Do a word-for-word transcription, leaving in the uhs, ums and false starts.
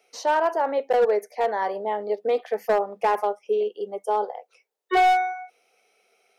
Siarad am ei bywyd cynnar i mewn i'r meicroffon gafodd hi i Nadolig.